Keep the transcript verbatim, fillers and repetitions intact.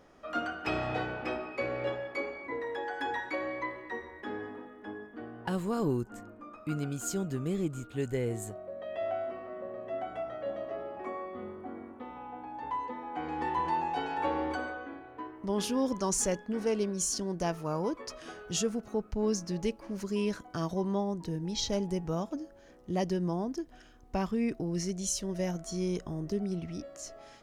À voix haute, une émission de Meredith Ledez. Bonjour, dans cette nouvelle émission d'À voix haute, je vous propose de découvrir un roman de Michel Desbordes, La Demande, paru aux éditions Verdier en deux mille huit.